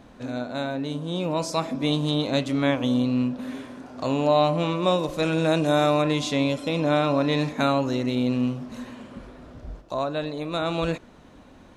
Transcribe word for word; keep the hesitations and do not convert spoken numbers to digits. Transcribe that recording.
آله وصحبه أجمعين. اللهم اغفر لنا ولشيخنا وللحاضرين. قال الإمام